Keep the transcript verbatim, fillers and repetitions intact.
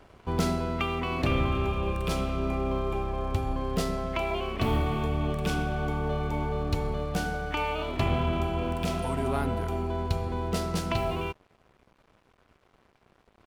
Orlando.